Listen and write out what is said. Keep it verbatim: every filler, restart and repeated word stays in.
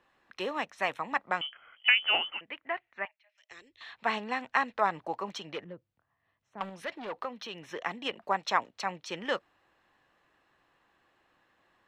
kế hoạch giải phóng mặt bằng, diện tích đất dành cho dự án và hành lang an toàn của công trình điện lực. Song rất nhiều công trình dự án điện quan trọng trong chiến lược